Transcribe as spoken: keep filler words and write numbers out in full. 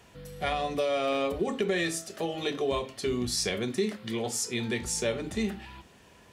And uh, water-based only go up to seventy, gloss index seventy.